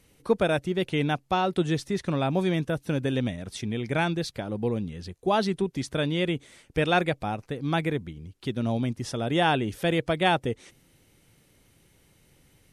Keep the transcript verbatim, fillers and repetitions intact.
Cooperative che in appalto gestiscono la movimentazione delle merci nel grande scalo bolognese, quasi tutti stranieri, per larga parte magrebini. Chiedono aumenti salariali, ferie pagate.